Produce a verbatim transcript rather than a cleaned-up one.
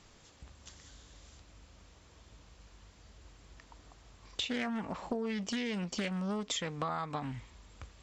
чем хуй день тем лучше бабам